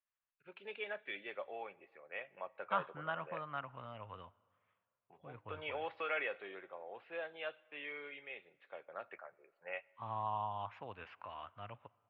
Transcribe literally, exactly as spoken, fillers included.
吹き抜けになってる家が多いんですよね、まったかいあ、とこなるほどなので。なるほどなるほど。もうほいほんとにほいほい。オーストラリアというよりかは、オセアニアっていうイメージに近いかなって感じですね。ああ、そうですか。なるほ